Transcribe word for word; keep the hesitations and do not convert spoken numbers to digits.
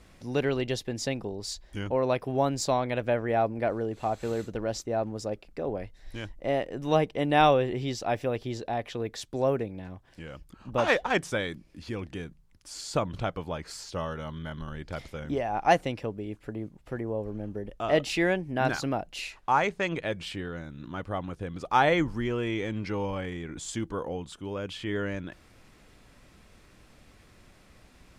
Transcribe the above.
literally just been singles. Yeah. Or, like, one song out of every album got really popular, but the rest of the album was like, go away. Yeah. And, like, and now he's, I feel like he's actually exploding now. Yeah. But I, I'd say he'll get some type of, like, stardom memory type thing. Yeah, I think he'll be pretty pretty well remembered. Uh, Ed Sheeran, not no. so much. I think Ed Sheeran, my problem with him is I really enjoy super old school Ed Sheeran.